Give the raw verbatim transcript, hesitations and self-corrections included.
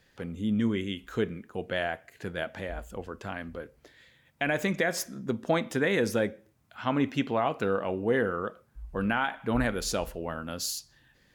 And he knew he couldn't go back to that path over time. But, and I think that's the point today is like how many people are out there aware or not, don't have the self-awareness